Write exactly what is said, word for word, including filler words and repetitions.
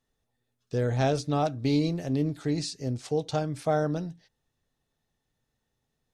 There has not been an increase in full-time firemen